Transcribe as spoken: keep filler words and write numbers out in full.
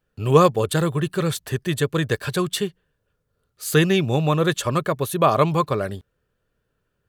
ନୂଆ ବଜାରଗୁଡ଼ିକର ସ୍ଥିତି ଯେପରି ଦେଖାଯାଉଛି, ସେ ନେଇ ମୋ ମନରେ ଛନକା ପଶିବା ଆରମ୍ଭ କଲାଣି।